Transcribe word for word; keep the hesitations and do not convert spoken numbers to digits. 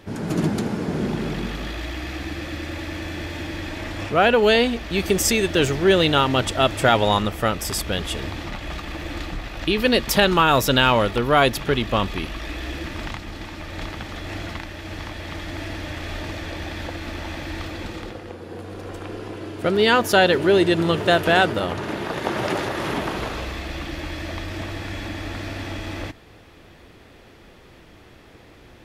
Right away, you can see that there's really not much up travel on the front suspension. Even at ten miles an hour, the ride's pretty bumpy. From the outside, it really didn't look that bad, though.